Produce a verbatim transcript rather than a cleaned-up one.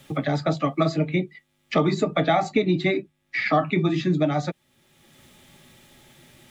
पचास का stop loss रखें। चौबीस सौ पचास के नीचे शॉर्ट की पोजीशंस बना सकते